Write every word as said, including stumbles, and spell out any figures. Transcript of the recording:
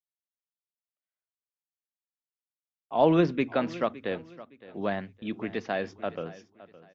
Always be constructive when you criticize others.